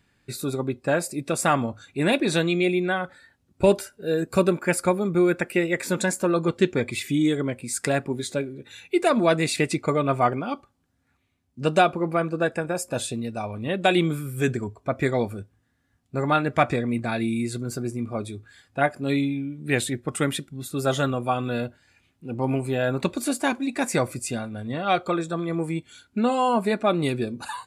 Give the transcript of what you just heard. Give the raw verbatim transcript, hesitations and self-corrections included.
tu zrobić test i to samo. I najpierw, że oni mieli na pod y, kodem kreskowym były takie, jak są często logotypy jakichś firm, jakichś sklepów, wiesz, tak, i tam ładnie świeci Corona Warnap. Doda, próbowałem dodać ten test, też się nie dało, nie? Dali mi wydruk papierowy. Normalny papier mi dali, żebym sobie z nim chodził. Tak? No i wiesz, i poczułem się po prostu zażenowany, bo mówię, no to po co jest ta aplikacja oficjalna, nie? A koleś do mnie mówi, no wie pan, nie wiem.